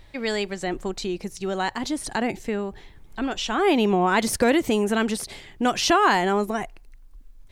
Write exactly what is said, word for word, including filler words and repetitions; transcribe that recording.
Really resentful to you because you were like, I just, I don't feel, I'm not shy anymore. I just go to things and I'm just not shy. And I was like,